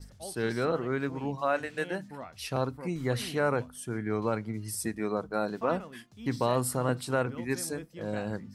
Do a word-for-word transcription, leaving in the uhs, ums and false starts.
söylüyorlar. Öyle bir ruh halinde de şarkıyı yaşayarak söylüyorlar gibi hissediyorlar galiba. Ki bazı sanatçılar bilirsin e,